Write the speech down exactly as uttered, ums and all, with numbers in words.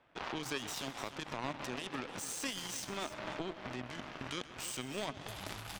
aux Haïtiens frappés par un terrible séisme au début de ce mois.